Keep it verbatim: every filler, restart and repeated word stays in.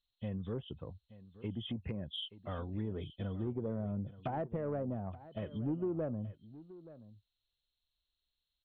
and versatile, A B C pants are really in a league of their own. Buy a pair right now at Lululemon